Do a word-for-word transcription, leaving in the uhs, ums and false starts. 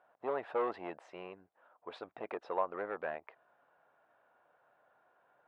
The only foes he had seen were some pickets along the riverbank.